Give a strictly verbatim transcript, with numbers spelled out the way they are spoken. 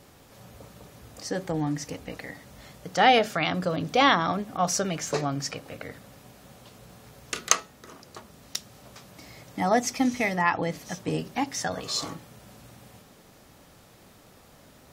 so that the lungs get bigger. The diaphragm going down also makes the lungs get bigger. Now let's compare that with a big exhalation.